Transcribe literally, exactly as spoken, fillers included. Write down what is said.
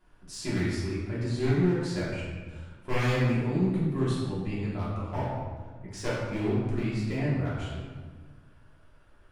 Seriously, I deserve your exception, for I am the only conversable being about the hall, except the old priest and Rashleigh.